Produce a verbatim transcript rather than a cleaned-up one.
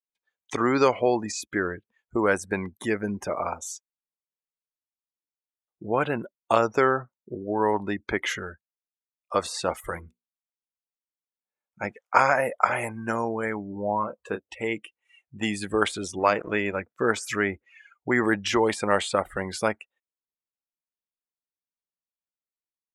through the Holy Spirit who has been given to us. What an otherworldly picture of suffering. Like, I, I in no way want to take these verses lightly. Like verse three, we rejoice in our sufferings. Like,